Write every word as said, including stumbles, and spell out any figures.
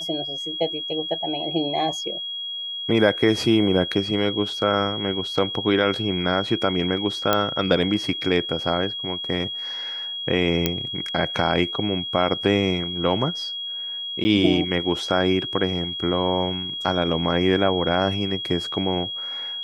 No sé si a ti te gusta también el gimnasio. Mira que sí, mira que sí me gusta, me gusta un poco ir al gimnasio, también me gusta andar en bicicleta, ¿sabes? Como que eh, acá hay como un par de lomas y Ujú. me gusta ir, por ejemplo, a la loma ahí de la Vorágine, que es como